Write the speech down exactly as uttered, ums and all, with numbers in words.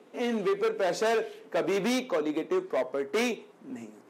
In vapour pressure कभी भी colligative property नहीं।